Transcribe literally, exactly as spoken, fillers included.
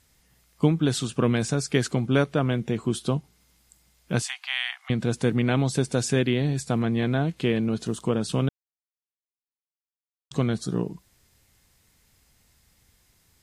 Cumple sus promesas, que es completamente justo. Así que, mientras terminamos esta serie esta mañana, que en nuestros corazones, con nuestro